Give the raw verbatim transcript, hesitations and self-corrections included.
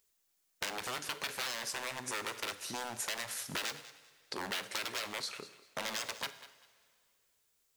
يعني تقعد تفكر فيها، يعني مثلا واحد زي ده تلاتين سنة في بلد وبعد كده رجع مصر، أنا ما أعتقد